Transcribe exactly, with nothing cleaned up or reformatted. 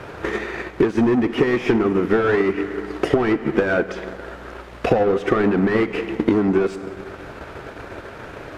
is an indication of the very point that Paul is trying to make in this